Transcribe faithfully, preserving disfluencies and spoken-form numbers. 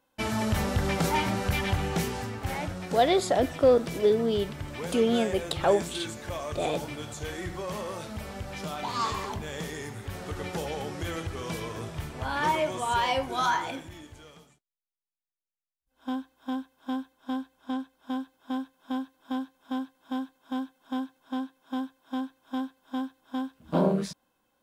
What is Uncle Louie doing in the couch, Dad? Why, why, why? Ha ha ha ha ha ha ha ha ha ha ha ha ha ha ha ha ha ha.